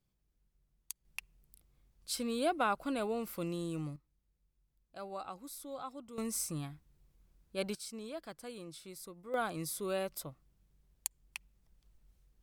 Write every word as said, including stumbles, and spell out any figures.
Kyiniiɛ baako na ɛwɔ mfonin yi mu. Ɛwɔ ahosuo ahodoɔ nsia. Yɛde kyiniiɛ kata yɛn tiri so bere a nsuo ɛretɔ.